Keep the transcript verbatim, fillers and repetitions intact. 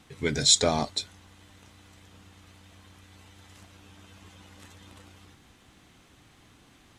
with a start.